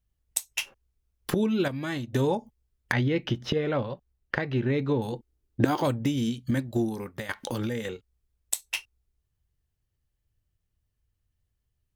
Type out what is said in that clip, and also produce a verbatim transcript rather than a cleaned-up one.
Pul lamaido aye kicelo ka girego doko di me guro dek olel.